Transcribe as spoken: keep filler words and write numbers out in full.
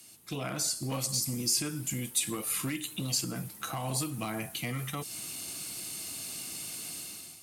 Class was dismissed due to a freak incident caused by a chemical